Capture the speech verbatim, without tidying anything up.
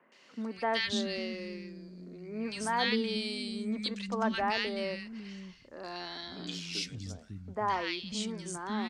Мы Мы даже даже не не знали знали, и не не предполагали. предполагали, э, Еще Еще не не знаю. знаю. Да, еще Еще не не знаю. знаю.